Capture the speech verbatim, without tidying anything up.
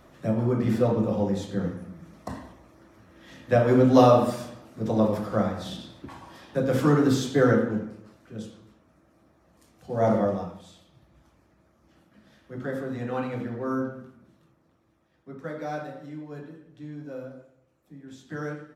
that we would be filled with the Holy Spirit, that we would love with the love of Christ, that the fruit of the Spirit would just pour out of our lives. We pray for the anointing of your word. We pray, God, that you would do the, through your Spirit,